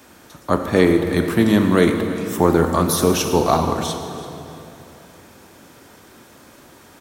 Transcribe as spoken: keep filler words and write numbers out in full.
are paid a premium rate for their unsociable hours.